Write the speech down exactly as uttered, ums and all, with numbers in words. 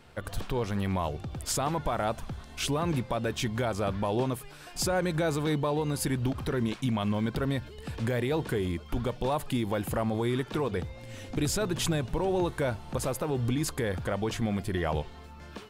тоже немал. Сам аппарат, шланги подачи газа от баллонов, сами газовые баллоны с редукторами и манометрами, горелка и тугоплавкие вольфрамовые электроды, присадочная проволока по составу близкая к рабочему материалу.